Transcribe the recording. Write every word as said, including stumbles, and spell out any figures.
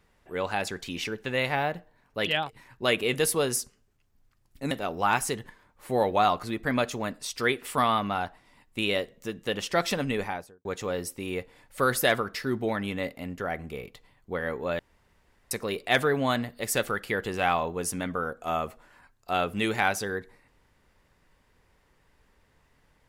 Real Hazard t-shirt that they had. Like, yeah. like if this was, and that lasted for a while because we pretty much went straight from uh, the, uh, the the destruction of New Hazard, which was the first ever Trueborn unit in Dragon Gate, where it was basically everyone except for Akira Tozawa was a member of of New Hazard.